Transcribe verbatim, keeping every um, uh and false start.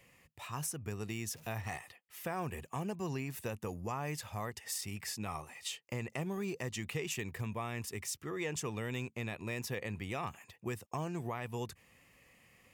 Possibilities ahead. Founded on a belief that the wise heart seeks knowledge. And Emory Education combines experiential learning in Atlanta and beyond with unrivaled